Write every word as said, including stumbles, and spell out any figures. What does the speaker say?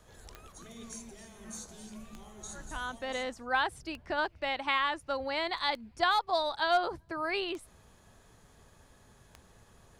Comp, it is Rusty Cook that has the win, a double oh three.